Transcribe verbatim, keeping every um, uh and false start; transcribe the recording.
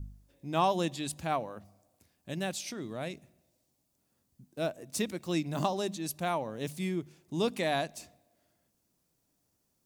knowledge is power. And that's true, right? Uh, typically, knowledge is power. If you look at